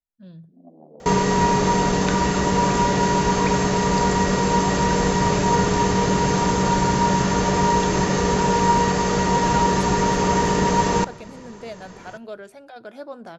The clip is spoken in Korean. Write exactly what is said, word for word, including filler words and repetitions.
응. 같긴 했는데 난 다른 거를 생각을 해본다면